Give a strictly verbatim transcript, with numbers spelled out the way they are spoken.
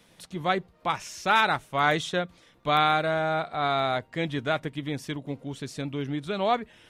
que vai passar a faixa para a candidata que vencer o concurso esse ano dois mil e dezenove.